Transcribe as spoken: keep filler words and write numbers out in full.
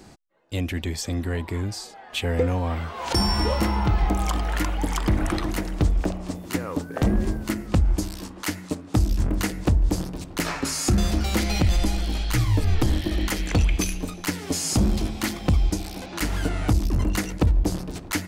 Introducing Grey Goose Cherry Noir. Yo, baby.